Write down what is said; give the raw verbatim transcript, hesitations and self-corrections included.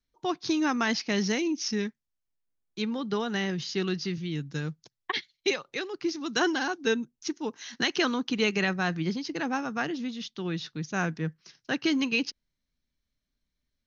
um pouquinho a mais que a gente e mudou, né, o estilo de vida. Eu, eu não quis mudar nada. Tipo, não é que eu não queria gravar vídeo. A gente gravava vários vídeos toscos, sabe? Só que ninguém